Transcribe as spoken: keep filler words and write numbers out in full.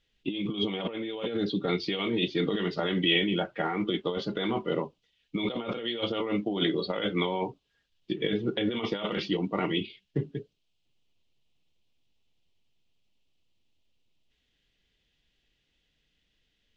Incluso me he aprendido varias de sus canciones y siento que me salen bien y las canto y todo ese tema, pero nunca me he atrevido a hacerlo en público, ¿sabes? No, es, es demasiada presión para mí.